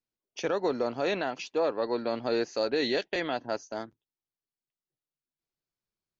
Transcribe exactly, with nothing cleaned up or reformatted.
چرا گلدان های نقش دار و گلدان های ساده یک قیمت هستند؟